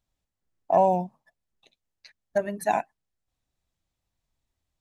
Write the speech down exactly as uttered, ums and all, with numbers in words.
اه. طب انت ع-